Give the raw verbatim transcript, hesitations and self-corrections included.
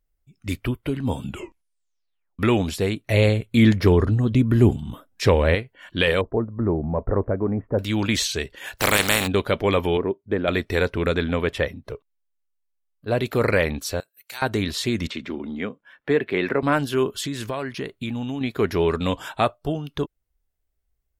di tutto il mondo. Bloomsday è il giorno di Bloom, cioè Leopold Bloom, protagonista di Ulisse, tremendo capolavoro della letteratura del Novecento. La ricorrenza cade il sedici giugno perché il romanzo si svolge in un unico giorno, appunto